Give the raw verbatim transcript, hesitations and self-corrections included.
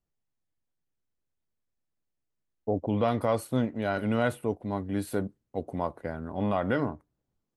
Okuldan kastın yani üniversite okumak, lise okumak yani. Onlar değil mi?